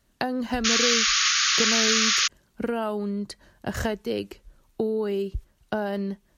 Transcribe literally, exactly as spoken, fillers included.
Yng Nghymru, gwneud rownd ychydig o'i yn